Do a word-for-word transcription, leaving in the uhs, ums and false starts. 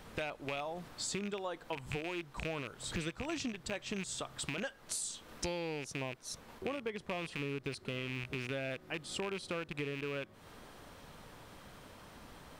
that well seem to like avoid corners because the collision detection sucks my nuts. It's nuts. One of the biggest problems for me with this game is that I sort of start to get into it